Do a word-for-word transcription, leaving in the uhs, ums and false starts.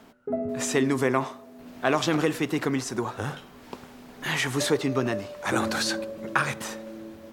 C'est le nouvel an. Alors j'aimerais le fêter comme il se doit. Hein? Je vous souhaite une bonne année. Allons, Tosok, arrête.